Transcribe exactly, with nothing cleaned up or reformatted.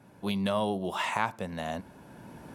we know will happen then.